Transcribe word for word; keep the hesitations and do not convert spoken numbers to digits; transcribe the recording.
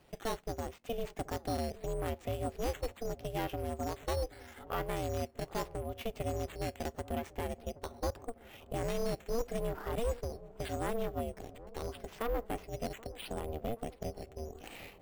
прекрасного стилиста, который занимается ее внешностью, макияжем, ее волосами. Она имеет прекрасного учителя-миксмейкера, который ставит ей походку, и она имеет внутреннюю харизму и желание выиграть, потому что самая красивая девушка без желания выиграть, выиграть не может.